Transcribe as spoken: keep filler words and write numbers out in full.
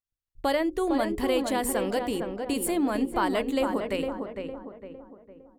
परंतु मंथरेच्या संगतीत तिचे मन पालटले होते.